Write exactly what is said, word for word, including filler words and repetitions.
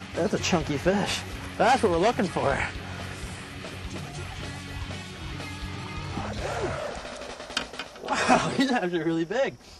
That's a chunky fish. That's what we're looking for. Wow, he's actually really big.